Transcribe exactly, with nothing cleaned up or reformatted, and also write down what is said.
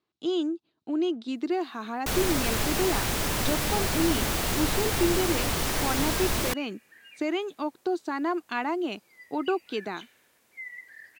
ᱤᱧ ᱩᱱᱤ ᱜᱤᱫᱽᱨᱟᱹ ᱦᱟᱦᱟᱲᱟᱜᱤᱧ ᱧᱮᱞ ᱠᱮᱫᱮᱭᱟ ᱡᱚᱠᱷᱚᱱ ᱩᱱᱤ ᱩᱥᱩᱞ ᱯᱤᱸᱰᱟᱹ ᱨᱮ ᱠᱚᱨᱱᱟᱴᱤᱠ ᱥᱮᱨᱮᱧ ᱥᱮᱨᱮᱧ ᱚᱠᱛᱚ ᱥᱟᱱᱟᱢ ᱟᱲᱟᱝᱼᱮ ᱳᱰᱳᱠ ᱠᱮᱫᱟ ᱾